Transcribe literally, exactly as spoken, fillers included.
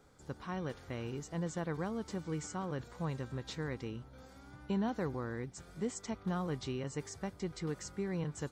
the pilot phase and is at a relatively solid point of maturity. In other words, this technology is expected to experience a